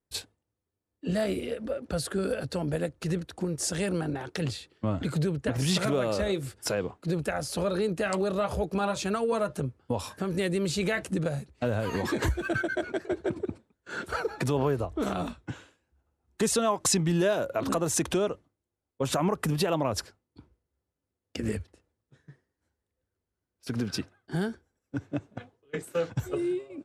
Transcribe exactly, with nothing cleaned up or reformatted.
لا باسكو اتون بالك كذبت كنت صغير ما نعقلش. الكذوب تاع الصغر راك شايف صعيبه. الكذوب تاع الصغر غير نتاع وين راه خوك ما راهش انا هو راه تم. فهمتني هذه ماشي كاع كذبه هذه. هذا هذه واخا. كذبه بيضاء. كيسيون اقسم بالله عبد القادر السيكتور، واش عمرك كذبتي على مراتك؟ كذبت. شنو كذبتي؟ ها؟